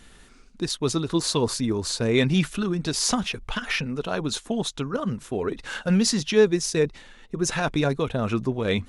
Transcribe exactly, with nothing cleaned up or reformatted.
This was a little saucy, you'll say, and he flew into such a passion that I was forced to run for it, and Missus Jervis said it was happy I got out of the way.